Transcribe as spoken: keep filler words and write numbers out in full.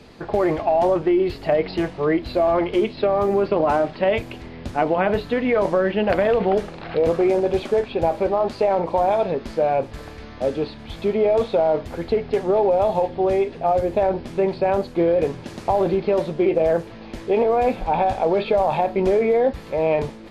Recording all of these takes here for each song. Each song was a live take. I will have a studio version available. It'll be in the description. I put it on SoundCloud. It's uh, uh, just studio, so I've critiqued it real well. Hopefully everything sounds good and all the details will be there. Anyway, I, ha I wish y'all a Happy New Year, and